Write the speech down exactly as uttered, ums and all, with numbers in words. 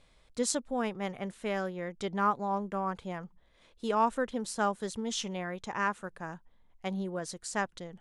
Disappointment and failure did not long daunt him. He offered himself as missionary to Africa, and he was accepted.